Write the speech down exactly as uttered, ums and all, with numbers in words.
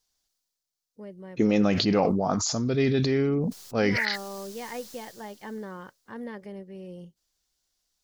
with my You mean like you boyfriend. don't want somebody to do like No, yeah, I get like I'm not I'm not gonna be